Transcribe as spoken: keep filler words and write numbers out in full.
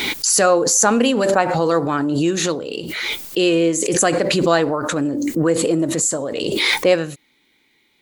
So somebody with bipolar one usually is, it's like the people I worked with, with in the facility. They have a